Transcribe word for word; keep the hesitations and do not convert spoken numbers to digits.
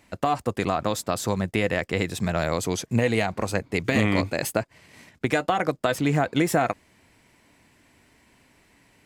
tahtotilaa nostaa Suomen tiede- ja kehitysmenojen osuus neljään prosenttiin B K T:stä, mm. mikä tarkoittaisi liha, lisää